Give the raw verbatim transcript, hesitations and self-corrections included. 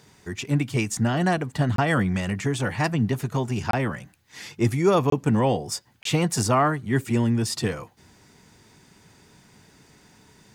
Research indicates nine out of ten hiring managers are having difficulty hiring. If you have open roles, chances are you're feeling this too.